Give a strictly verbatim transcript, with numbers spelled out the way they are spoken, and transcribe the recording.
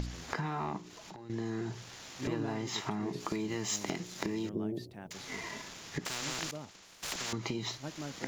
car owner realized far greater stability motives